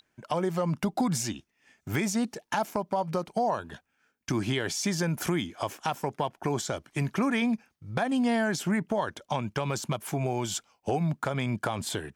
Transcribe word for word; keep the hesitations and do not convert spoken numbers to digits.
Olivem Tukudzi. Visit afropop dot org to hear Season three of Afropop Close-Up, including Banning Air's report on Thomas Mapfumo's homecoming concert.